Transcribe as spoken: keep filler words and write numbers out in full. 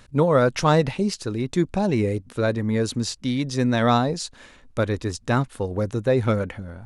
Nora tried hastily to palliate Vladimir's misdeeds in their eyes, but it is doubtful whether they heard her.